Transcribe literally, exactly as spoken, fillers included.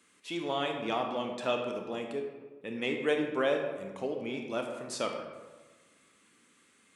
She lined the oblong tub with a blanket and made ready bread and cold meat left from supper.